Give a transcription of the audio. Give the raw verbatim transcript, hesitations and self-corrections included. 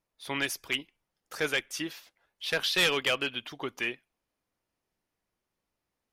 Son esprit, très actif, cherchait et regardait de tous côtés.